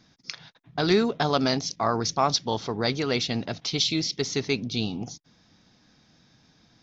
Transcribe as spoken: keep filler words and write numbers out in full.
ALU elements are responsible for regulation of tissue-specific genes.